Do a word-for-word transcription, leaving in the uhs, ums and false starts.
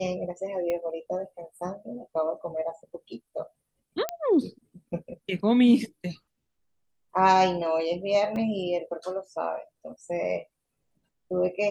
Bien, gracias a Dios, ahorita descansando, acabo de comer hace poquito. ¿Qué comiste? Ay, no, hoy es viernes y el cuerpo lo sabe, entonces tuve que